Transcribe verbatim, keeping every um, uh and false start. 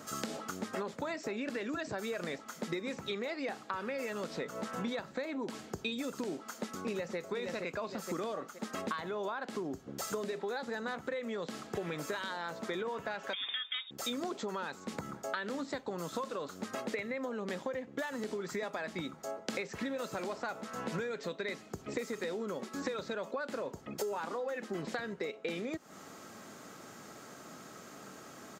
Nos puedes seguir de lunes a viernes, de diez y media a medianoche, vía Facebook y YouTube. Y la secuencia que causa furor, Aló Bartu, donde podrás ganar premios como entradas, pelotas y mucho más. Anuncia con nosotros, tenemos los mejores planes de publicidad para ti. Escríbenos al WhatsApp nueve ocho tres, seis siete uno, cero cero cuatro o arroba el punzante en Instagram.